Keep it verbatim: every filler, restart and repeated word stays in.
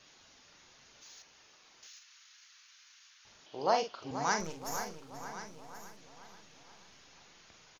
Лайк маме.